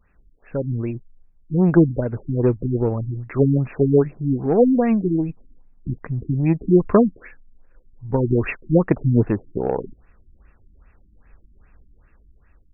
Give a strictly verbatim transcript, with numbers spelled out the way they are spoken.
Suddenly, angered by the sight of Bilbo and his drawn sword, he roared angrily and continued to approach. Bilbo struck at him with his sword.